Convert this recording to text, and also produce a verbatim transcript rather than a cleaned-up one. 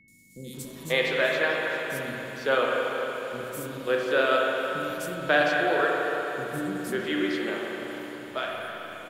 Answer that challenge. So, let's uh, fast forward to a few weeks from now. Bye.